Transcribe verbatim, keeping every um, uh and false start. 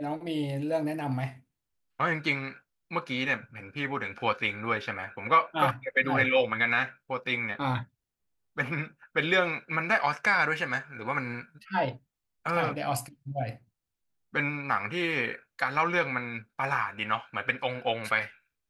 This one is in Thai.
น้องมีเรื่องแนะนำไหมเพราะจริงๆเมื่อกี้เนี่ยเห็นพี่พูดถึงพัวติงด้วยใช่ไหมผมก็อ่าก็เคยไปดูใช่ในโรงเหมือนกันนะพัวติงเนี่ยอ่าเป็นเป็นเรื่องมันได้ออสการ์ด้วยใช่ไหมหรือว่ามันใช่เออใช่ได้ออสการ์ด้วยเป็นหนังที่การเล่าเรื่องมันประหลาดดีเนาะเหมือนเป็นองค์องค์ไป